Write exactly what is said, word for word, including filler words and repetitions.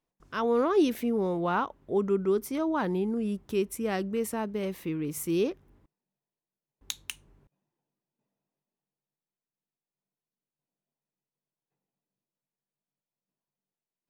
Àwòrán yìí fi hàn wá òdòdó tí ó wà nínú ike tí a gbé sábẹ́ fèrèsé.